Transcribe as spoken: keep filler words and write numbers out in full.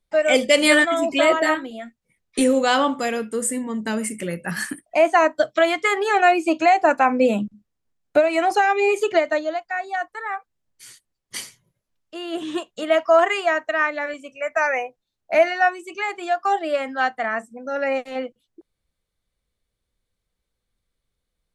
pero Él tenía yo una no usaba la bicicleta mía. y jugaban, pero tú sin montar bicicleta. Exacto, pero yo tenía una bicicleta también. Pero yo no usaba mi bicicleta, yo le caía atrás y, y le corría atrás en la bicicleta de él. Él en la bicicleta y yo corriendo atrás, haciéndole el,